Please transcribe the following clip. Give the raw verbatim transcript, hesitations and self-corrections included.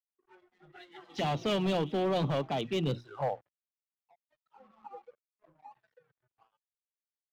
假设没有做任何改变的时候，